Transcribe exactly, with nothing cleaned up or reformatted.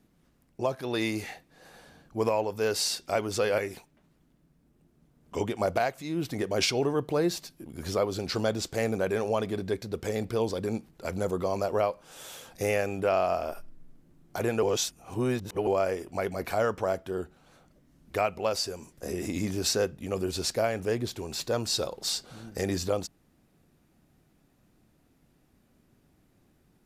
luckily, with all of this, I was I, I go get my back fused and get my shoulder replaced because I was in tremendous pain and I didn't want to get addicted to pain pills. I didn't. I've never gone that route, and uh, I didn't know who do I. My my chiropractor, God bless him. He just said, you know, there's this guy in Vegas doing stem cells, mm. and he's done.